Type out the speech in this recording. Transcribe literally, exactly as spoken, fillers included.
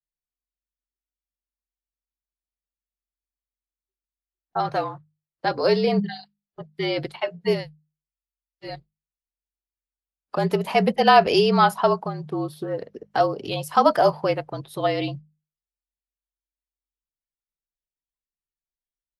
اه طبعا. طب قولي انت، كنت بتحب كنت بتحب تلعب ايه مع اصحابك كنتوا ص- او يعني اصحابك او اخواتك كنتوا صغيرين؟